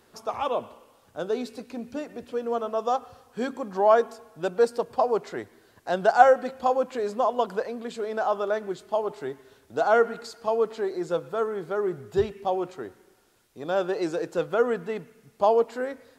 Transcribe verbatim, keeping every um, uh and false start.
the Arab. And they used to compete between one another who could write the best of poetry. And the Arabic poetry is not like the English or any other language poetry. The Arabic poetry is a very, very deep poetry. You know, there is a, it's a very deep poetry,